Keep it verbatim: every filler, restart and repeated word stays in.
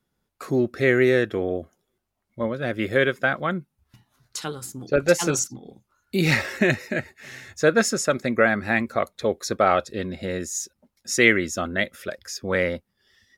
cool period, or what was it? Have you heard of that one? Tell us more. So this Tell is, us more. Yeah. So this is something Graham Hancock talks about in his series on Netflix, where